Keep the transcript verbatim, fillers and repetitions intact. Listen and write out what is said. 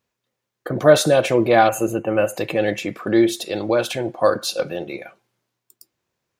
Compressed natural gas is a domestic energy produced in western parts of India.